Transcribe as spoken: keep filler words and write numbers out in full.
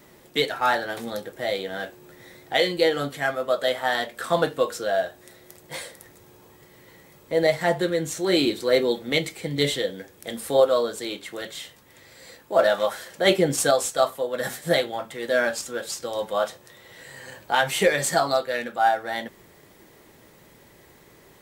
bit higher than I'm willing to pay, you know. I didn't get it on camera, but they had comic books there. And they had them in sleeves, labeled mint condition, and four dollars each, which, whatever. They can sell stuff for whatever they want to. They're a thrift store, but I'm sure as hell not going to buy a random